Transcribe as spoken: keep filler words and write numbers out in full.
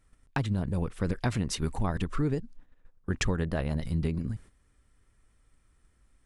"I do not know what further evidence you require to prove it," retorted Diana indignantly.